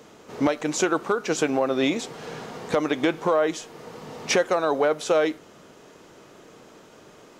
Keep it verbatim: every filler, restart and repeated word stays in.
You might consider purchasing one of these. Come at a good price. Check on our website.